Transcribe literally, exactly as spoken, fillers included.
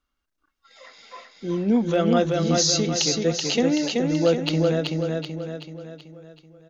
Inuba ad yessikel akken d wakken ad